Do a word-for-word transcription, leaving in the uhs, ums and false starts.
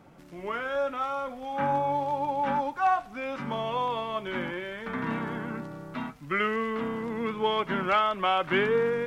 When I woke up this morning, blues walking around my bed.